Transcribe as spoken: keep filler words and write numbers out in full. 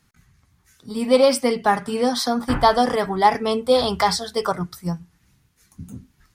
Líderes del partido son citados regularmente en casos de corrupción.